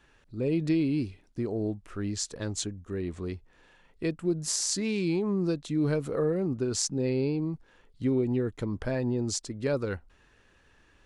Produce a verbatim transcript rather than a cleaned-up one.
"Lady," the old priest answered gravely, "it would seem that you have earned this name, you and your companions together."